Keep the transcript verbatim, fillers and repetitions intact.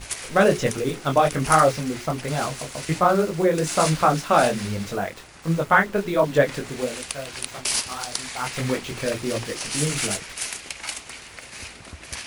Relatively, and by comparison with something else, we find that the will is sometimes higher than the intellect. From the fact that the object of the will occurs in something higher than that in which occurs the object of the intellect.